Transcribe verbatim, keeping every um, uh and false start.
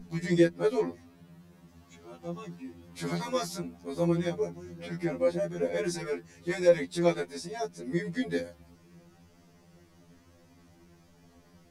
Gücün yetmez olur. Çıkartamazsın. O zaman ne yapar? Türkiye'nin başına böyle her sefer giderek çıkartatırsın yatsın. Mümkün değil.